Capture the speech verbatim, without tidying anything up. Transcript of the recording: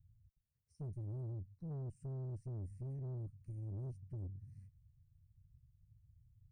Sinceramente, todos son los infiernos que he visto.